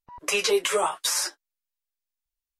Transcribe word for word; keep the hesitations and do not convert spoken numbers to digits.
D J drops.